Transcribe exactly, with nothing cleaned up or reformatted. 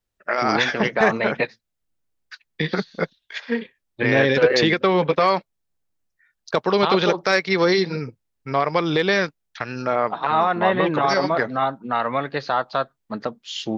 Student भी काम नहीं कर। नहीं नहीं, तो तो ठीक है, तो बताओ। कपड़ों में तो हाँ मुझे तो लगता है कि वही नॉर्मल ले लें, ठंडा हाँ नहीं नहीं, नॉर्मल कपड़े और नॉर्मल क्या। नॉर्मल के साथ साथ मतलब सूट